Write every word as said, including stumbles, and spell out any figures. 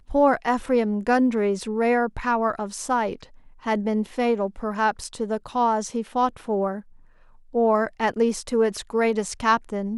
Poor Ephraim Gundry's rare power of sight had been fatal perhaps to the cause he fought for, or at least to its greatest captain.